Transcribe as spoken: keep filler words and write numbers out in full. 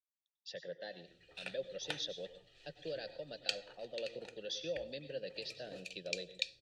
Secretari, amb veu però sense vot, actuarà com a tal el de la corporació o membre d'aquesta en qui delegue.